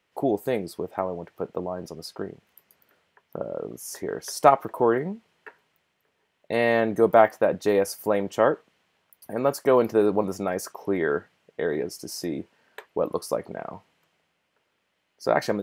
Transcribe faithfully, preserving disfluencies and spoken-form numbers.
cool things with how I want to put the lines on the screen. Uh, let's here, stop recording, and go back to that J S flame chart, and let's go into the, one of those nice clear areas to see what it looks like now. So actually, I'm